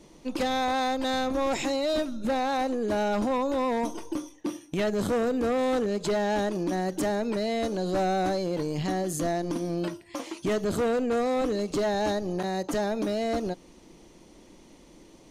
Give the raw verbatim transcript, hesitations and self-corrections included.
كان محبا لهم يدخل الجنة من غير هزن يدخل الجنة من